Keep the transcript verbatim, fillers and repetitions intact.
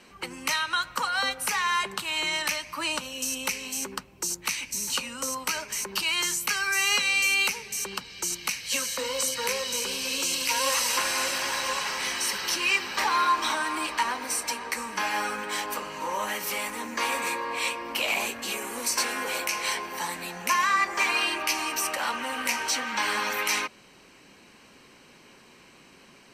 And I'm a courtside killer queen, and you will kiss the ring. You best believe. So keep calm, honey, I'ma stick around for more than a minute. Get used to it. Funny, my name keeps coming at your mouth.